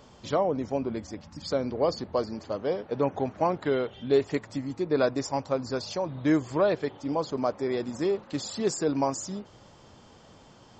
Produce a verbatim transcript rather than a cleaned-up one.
Déjà, au niveau de l'exécutif, c'est un droit, c'est pas une faveur. Et donc, on comprend que l'effectivité de la décentralisation devrait effectivement se matérialiser que si et seulement si